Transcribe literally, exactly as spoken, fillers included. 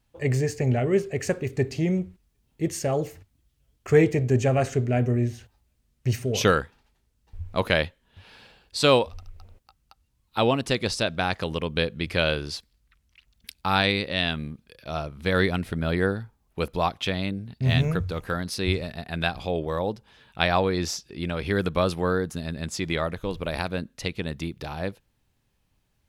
existing libraries, except if the team itself created the JavaScript libraries before. Sure. Okay. So I want to take a step back a little bit because I am uh, very unfamiliar with blockchain mm-hmm. and cryptocurrency and, and that whole world. I always, you know, hear the buzzwords and, and see the articles, but I haven't taken a deep dive.